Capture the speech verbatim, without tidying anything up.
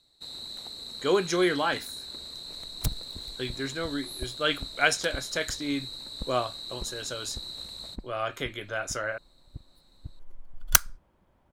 go enjoy your life. Like, there's no re- there's like I was, te- I was texting. Well, I won't say this. I was. Well, I can't get that. Sorry.